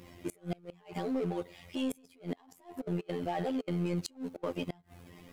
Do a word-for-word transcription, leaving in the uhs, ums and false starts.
giờ ngày mười hai tháng mười một khi di chuyển áp sát vùng biển và đất liền miền Trung của Việt Nam.